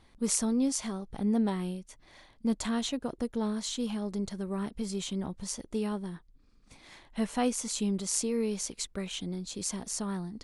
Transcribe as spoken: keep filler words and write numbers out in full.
With Sonia's help and the maid's, Natasha got the glass she held into the right position opposite the other. Her face assumed a serious expression and she sat silent,